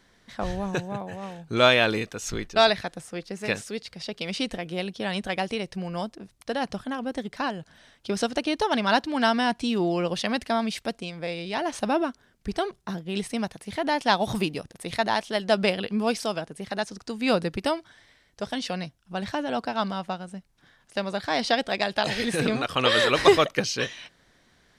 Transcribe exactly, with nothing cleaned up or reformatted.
וואו, וואו, וואו. לא היה לי את הסוויץ' הזה. לא לך את הסוויץ' הזה, סוויץ' קשה, כי מי שהתרגל, כאילו, אני התרגלתי לתמונות, ואתה יודע, התוכן הרבה יותר קל. כי בסוף אתה כאילו, טוב, אני מעלה תמונה מהטיול, רושמת כמה משפטים, ויאללה, סבבה. פתאום הרילסים, אתה צריך לדעת לערוך וידאו, אתה צריך לדעת לדבר, voice over, אתה צריך לדעת לעשות כתוביות, ופתאום תוכן שונה. אבל לך זה לא קרה המעבר הזה. אז למזלך, ישר התרגלת על הרילסים. נכון, אבל זה לא פחות קשה.